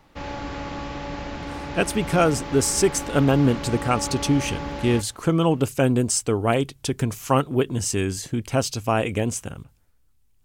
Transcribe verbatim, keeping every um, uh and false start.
That's because the Sixth Amendment to the Constitution gives criminal defendants the right to confront witnesses who testify against them.